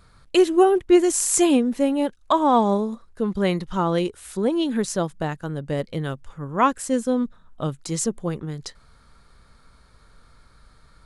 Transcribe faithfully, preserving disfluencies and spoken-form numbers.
"It won't be the same thing at all," complained Polly, flinging herself back on the bed in a paroxysm of disappointment.